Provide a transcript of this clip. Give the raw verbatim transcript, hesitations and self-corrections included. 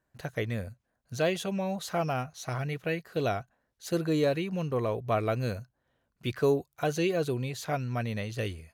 थाखायनो जाय समाव साना साहानिफ्राय खोला सोरगोयारि मण्डलाव बारलाङो बिखौ आजै-आजौनि सान मानिनाय जायो।